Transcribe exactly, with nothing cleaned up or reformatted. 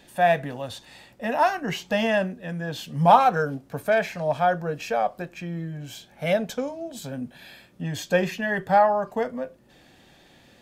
fabulous. And I understand in this modern professional hybrid shop that you use hand tools and use stationary power equipment.